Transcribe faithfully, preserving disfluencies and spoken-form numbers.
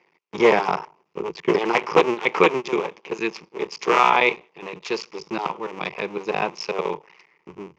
Yeah, well, that's good, and I couldn't I couldn't do it 'cause it's it's dry, and it just was not where my head was at, so Mhm.